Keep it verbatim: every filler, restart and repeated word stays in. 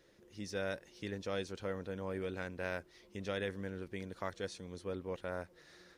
He's uh, he'll enjoy his retirement, I know he will, and uh, he enjoyed every minute of being in the Cork dressing room as well. But uh,